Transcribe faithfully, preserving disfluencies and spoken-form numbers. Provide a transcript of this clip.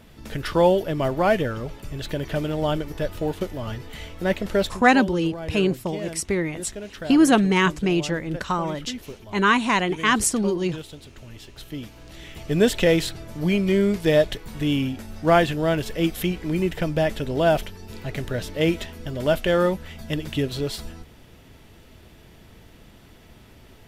Control and my right arrow, and it's going to come in alignment with that four foot line, and I can press incredibly right painful again, experience. He was a math major in college, and I had an absolutely distance of twenty-six feet. In this case, we knew that the rise and run is eight feet, and we need to come back to the left. I can press eight and the left arrow, and it gives us